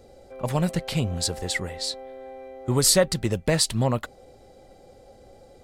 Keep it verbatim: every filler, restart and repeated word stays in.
of one of the kings of this race, who was said to be the best monarch